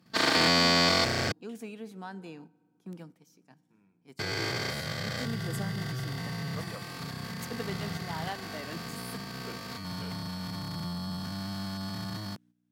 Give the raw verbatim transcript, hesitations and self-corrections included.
여기서 이러시면 안 돼요. 김경태 씨가. 음. 예, 저 이분이 계산을 하십니다. 그럼요. 저도 맨정신에 안 합니다. 이런 짓.